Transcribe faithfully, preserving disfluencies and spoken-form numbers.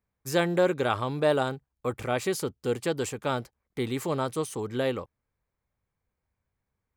Alexander Graham बेलान अठराशे सत्तर च्या दशकांत टेलिफोनाचो सोद लायलो.